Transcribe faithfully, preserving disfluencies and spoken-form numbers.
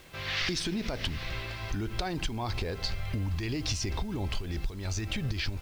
Et ce n'est pas tout. Le time to market, ou délai qui s'écoule entre les premières études d'échantillons